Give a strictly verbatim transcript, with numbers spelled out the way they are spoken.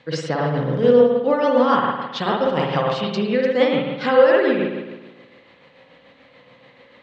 For selling a little or a lot, Shopify helps you do your thing, however you